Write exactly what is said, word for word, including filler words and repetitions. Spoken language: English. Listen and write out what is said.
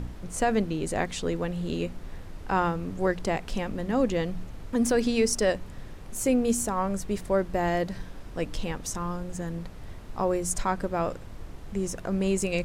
seventies, actually, when he um, worked at Camp Manojan. And so he used to sing me songs before bed, like camp songs, and always talk about these amazing